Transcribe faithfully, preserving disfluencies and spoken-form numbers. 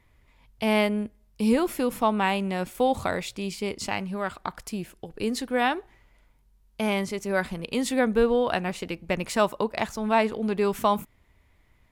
En heel veel van mijn uh, volgers die z- zijn heel erg actief op Instagram. En zitten heel erg in de Instagram-bubbel. En daar zit ik, ben ik zelf ook echt onwijs onderdeel van.